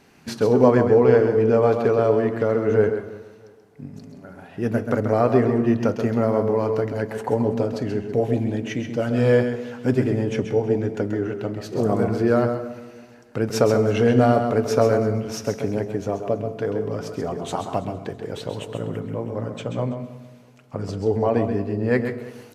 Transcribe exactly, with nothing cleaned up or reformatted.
Isté obavy boli aj u vydavateľa, u IKARu, že jednak pre mladých ľudí tá Timrava bola tak nejak v konotácii, že povinné čítanie. Viete, keď niečo povinné, tak je, že tam istá verzia. Predsa len žena, predsa len z také nejakej západnutej oblasti, alebo západnutej, ja sa ospravedlňujem Novohradčanom, ale z dvoch malých dediniek.